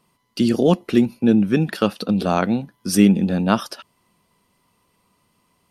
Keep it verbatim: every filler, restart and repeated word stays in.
Die rot blinkenden Windkraftanlagen sehen in der Nacht